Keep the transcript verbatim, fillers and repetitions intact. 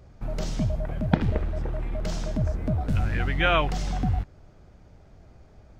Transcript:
Uh, here we go.